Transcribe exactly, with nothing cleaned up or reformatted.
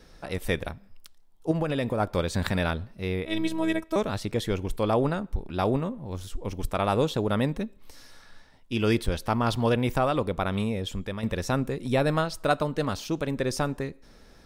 etcétera. Un buen elenco de actores en general. Eh, el mismo director, así que si os gustó la una, pues la uno, os, os gustará la dos seguramente. Y lo dicho, está más modernizada, lo que para mí es un tema interesante. Y además trata un tema súper interesante